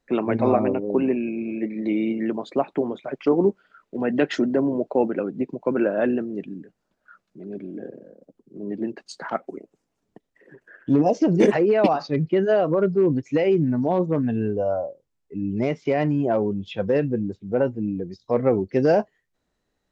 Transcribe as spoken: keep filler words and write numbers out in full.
لما يطلع منك ما كل اللي لمصلحته ومصلحة شغله، وما يدكش قدامه مقابل، او يديك مقابل اقل من ال... من ال... من اللي انت تستحقه يعني. للأسف دي حقيقة، وعشان كده برضو بتلاقي إن معظم ال- الناس يعني أو الشباب اللي في البلد اللي بيتخرج وكده